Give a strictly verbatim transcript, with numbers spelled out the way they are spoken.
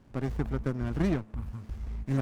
parece flotando en el río. Uh-huh. En la